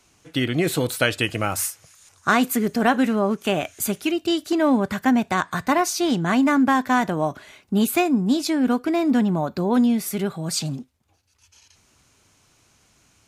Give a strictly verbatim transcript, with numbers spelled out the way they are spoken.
っているニュースをお伝えしていきます。相次ぐトラブルを受け、セキュリティ機能を高めた新しいマイナンバーカードをにせんにじゅうろくねんどにも導入する方針。